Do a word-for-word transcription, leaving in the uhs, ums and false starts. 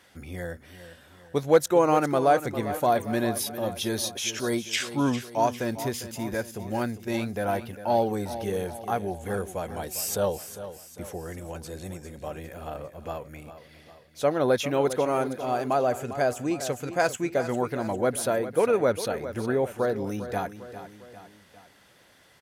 I'm here. With what's going on in my life, I give you five minutes of just straight truth, authenticity. That's the one thing that I can always give. I will verify myself before anyone says anything about it, uh, about me. So I'm going to let you know what's going on uh, in my life for the past week. So for the past week, I've been working on my website. Go to the website, the real fred lee dot com.